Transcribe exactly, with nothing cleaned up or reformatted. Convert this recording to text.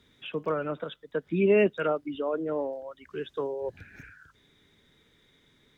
sopra le nostre aspettative, c'era bisogno di questo